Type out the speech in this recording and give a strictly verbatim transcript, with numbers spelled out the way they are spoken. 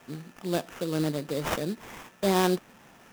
the limited edition. And